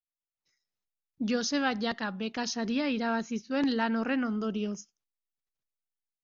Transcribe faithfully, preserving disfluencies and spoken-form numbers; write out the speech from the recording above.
Joseba Jaka beka saria irabazi zuen lan horren ondorioz.